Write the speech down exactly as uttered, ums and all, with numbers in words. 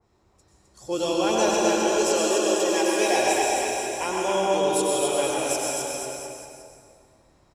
خداوند از مردم ظالم متنفر است، اما درستکاران از